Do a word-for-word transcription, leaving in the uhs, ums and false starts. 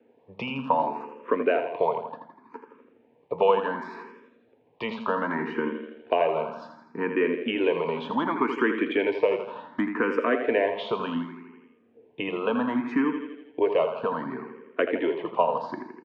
devolve from that point. Avoidance, discrimination, violence, and then elimination. We don't go straight to genocide because I can actually eliminate you without killing you. I can do it through policy.